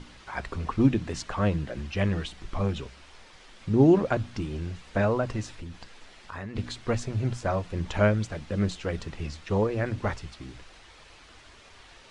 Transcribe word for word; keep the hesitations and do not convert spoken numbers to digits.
had concluded this kind and generous proposal, Nur ad-Din fell at his feet, and expressing himself in terms that demonstrated his joy and gratitude,